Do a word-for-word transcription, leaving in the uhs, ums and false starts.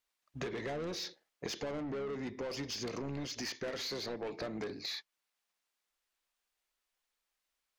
De vegades es poden veure dipòsits de runes disperses al voltant d'ells.